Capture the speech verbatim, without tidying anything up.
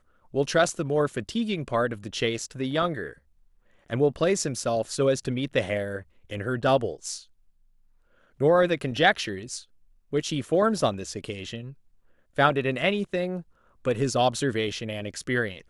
will trust the more fatiguing part of the chase to the younger, and will place himself so as to meet the hare in her doubles. Nor are the conjectures, which he forms on this occasion, founded in anything but his observation and experience.